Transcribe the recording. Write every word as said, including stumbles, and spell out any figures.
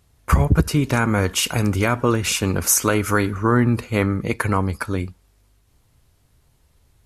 Property damage and the abolition of slavery ruined him economically.